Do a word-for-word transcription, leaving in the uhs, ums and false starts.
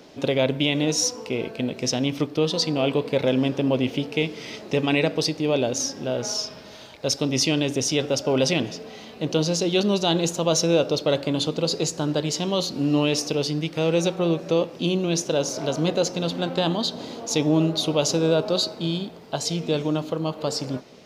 Entregar bienes que, que, que sean infructuosos, sino algo que realmente modifique de manera positiva las, las, las condiciones de ciertas poblaciones. Entonces ellos nos dan esta base de datos para que nosotros estandaricemos nuestros indicadores de producto y nuestras, las metas que nos planteamos según su base de datos, y así de alguna forma facilitar